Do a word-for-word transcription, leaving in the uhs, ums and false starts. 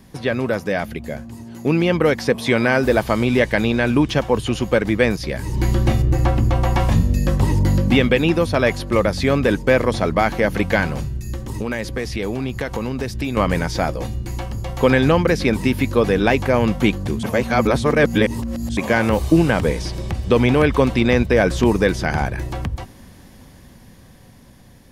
llanuras de África. Un miembro excepcional de la familia canina lucha por su supervivencia. Bienvenidos a la exploración del perro salvaje africano, una especie única con un destino amenazado. Con el nombre científico de Lycaon pictus, africano una vez dominó el continente al sur del Sahara.